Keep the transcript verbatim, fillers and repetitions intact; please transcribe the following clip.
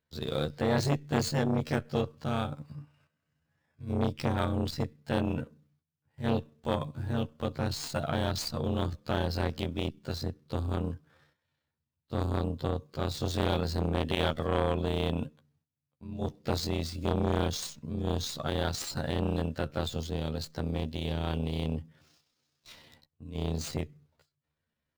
asioita. Ja sitten se, mikä, tota, mikä on sitten helppo, helppo tässä ajassa unohtaa, ja säkin viittasit tuohon tohon, tota, sosiaalisen median rooliin, mutta siis jo myös, myös ajassa ennen tätä sosiaalista mediaa, niin, niin sit